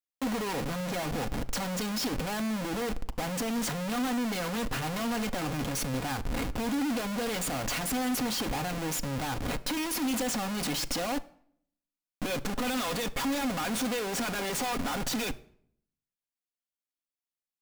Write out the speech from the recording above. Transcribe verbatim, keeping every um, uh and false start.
으로 연기하고 전쟁 시 대한민국을 완전히 점령하는 내용을 반영하겠다고 밝혔습니다. 보도를 연결해서 자세한 소식 알아보겠습니다. 최윤수 기자 전해주시죠. 네, 북한은 어제 평양 만수대 의사당에서 남측의